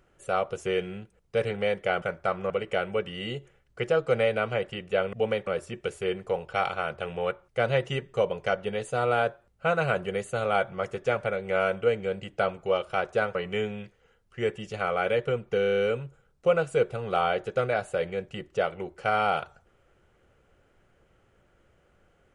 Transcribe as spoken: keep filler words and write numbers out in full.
ยี่สิบเปอร์เซ็นต์ แต่ถึงแม้นการขั้นต่ำบริการบ่ดีก็เจ้าก็แนะนําให้ทิปอย่างบ่แม่นน้อย สิบเปอร์เซ็นต์ ของค่าอาหารทั้งหมดการให้ทิปข้อบังคับอยู่ในสหรัฐร้านอาหารอยู่ในสหรัฐมักจะจ้างพนักงานด้วยเงินที่ต่ำกว่าค่าจ้างหน่อยนึงเพื่อที่จะหารายได้เพิ่มเติมพวกนักเสิร์ฟทั้งหลายจะต้องได้อาศัยเงินทิปจากลูกค้า